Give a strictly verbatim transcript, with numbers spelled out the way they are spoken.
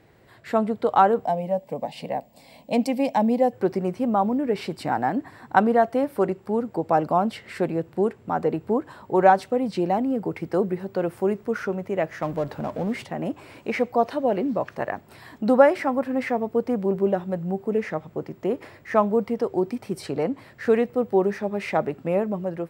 সংযুক্ত আরব আমিরাত প্রবাসীরা। এনটিভি আমিরাত প্রতিনিধি মামুনুর রশিদ জানান, আমিরাতে ফরিদপুর, গোপালগঞ্জ, শরীয়তপুর, মাদারীপুর ও রাজবাড়ী জেলা নিয়ে গঠিত বৃহত্তর ফরিদপুর সমিতির এক সংবর্ধনা অনুষ্ঠানে এসব কথা বলেন বক্তারা। দুবাই সংগঠনের সভাপতি বুলবুল আহমেদ মুকুলের সভাপতিত্বে সংবর্ধিত অতিথি ছিলেন শরীয়তপুর পৌরসভার সাবেক মেয়র মোহাম্মদ